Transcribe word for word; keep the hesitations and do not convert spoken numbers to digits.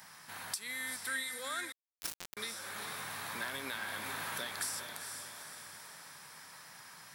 Two, three, one. ninety-nine. Thanks.